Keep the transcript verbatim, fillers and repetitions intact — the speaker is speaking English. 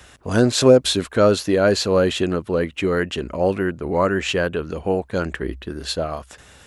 Landslips have caused the isolation of Lake George and altered the watershed of the whole country to the south.